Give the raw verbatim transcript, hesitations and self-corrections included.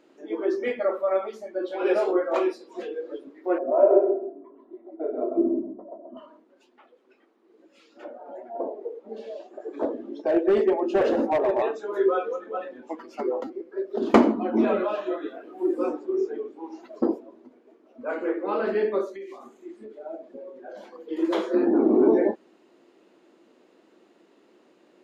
I bez mikrofona mislim da će mi dovoljno... Šta je da idem u čašu hvala? Dakle, hvala lijepa svima. I da se...